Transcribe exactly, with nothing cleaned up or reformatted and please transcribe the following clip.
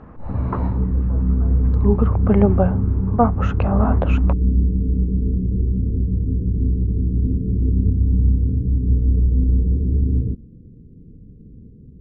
Группа Любэ. Бабушки, оладушки.